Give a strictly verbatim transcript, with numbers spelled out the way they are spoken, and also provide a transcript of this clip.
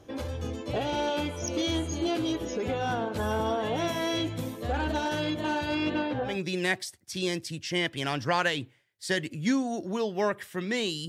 Эй, песня не цыгана, эй, the next T N T champion. Andrade said, "You will work for me